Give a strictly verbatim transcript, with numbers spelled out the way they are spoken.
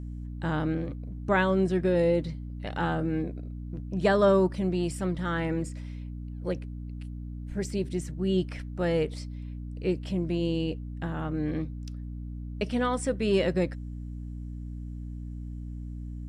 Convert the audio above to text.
Um, browns are good. Um, yellow can be sometimes like perceived as weak, but it can be, um, it can also be a good